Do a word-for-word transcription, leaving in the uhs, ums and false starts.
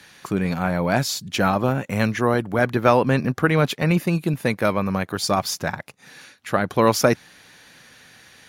including iOS, Java, Android, web development, and pretty much anything you can think of on the Microsoft stack. Try Pluralsight.